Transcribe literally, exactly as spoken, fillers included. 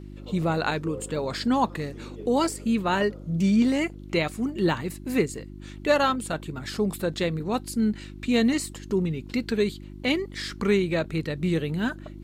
Hival ajblut der snorke, ors hival dile derfun live wisse. Der Ram Satima Schungster Jamie Watson, Pianist Dominik Dittrich, en Spreger Peter Bieringer,